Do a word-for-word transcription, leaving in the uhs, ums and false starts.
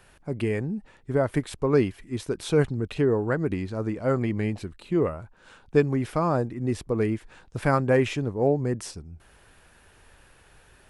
Again, if our fixed belief is that certain material remedies are the only means of cure, then we find in this belief the foundation of all medicine.